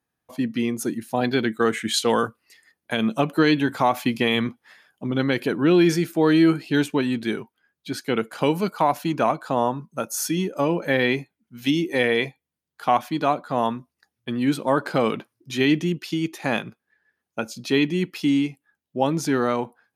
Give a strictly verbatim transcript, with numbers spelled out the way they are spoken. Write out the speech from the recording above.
coffee beans that you find at a grocery store and upgrade your coffee game. I'm going to make it real easy for you. Here's what you do. Just go to cova coffee dot com. That's C O A V A coffee dot com and use our code J D P ten. That's J D P ten,